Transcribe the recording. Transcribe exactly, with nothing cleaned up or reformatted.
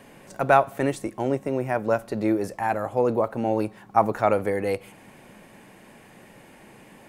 About finished. The only thing we have left to do is add our holy guacamole avocado verde.